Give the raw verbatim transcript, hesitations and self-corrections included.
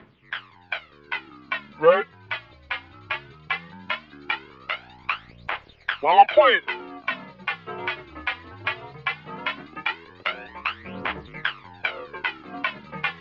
Right? While I'm playing.